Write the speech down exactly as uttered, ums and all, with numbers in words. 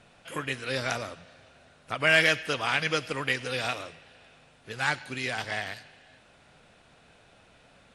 எதிர்காலம், தமிழகத்து வாணிபத்தினுடைய எதிர்காலம் வினாக்குறியாக